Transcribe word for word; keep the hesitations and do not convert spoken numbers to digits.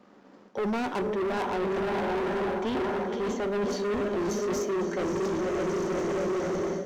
Omar Abdullah Al-Khalidi, K seven Soon, and Cecil Kanti.